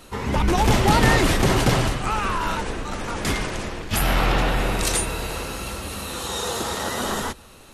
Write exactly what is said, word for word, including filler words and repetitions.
Pablo, no pares! ¡Ah!